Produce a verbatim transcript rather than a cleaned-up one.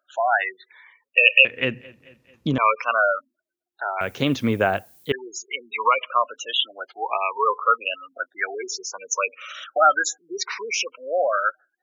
five, it, it, it you know, it kind of uh, came to me that it was in direct competition with uh, Royal Caribbean, like the Oasis, and it's like, wow, this this cruise ship war